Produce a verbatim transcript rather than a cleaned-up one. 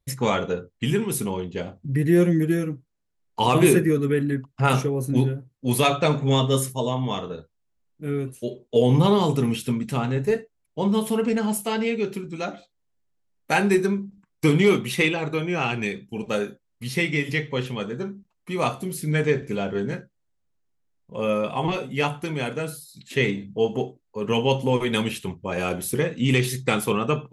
Disk vardı. Bilir misin o oyuncağı? Biliyorum biliyorum. Dans Abi ediyordu belli bir tuşa ha u- basınca. uzaktan kumandası falan vardı. Evet. O, ondan aldırmıştım bir tane de. Ondan sonra beni hastaneye götürdüler. Ben dedim dönüyor bir şeyler dönüyor hani burada bir şey gelecek başıma dedim. Bir baktım sünnet ettiler beni. Ee, ama yattığım yerden şey o, bu, robotla oynamıştım bayağı bir süre. İyileştikten sonra da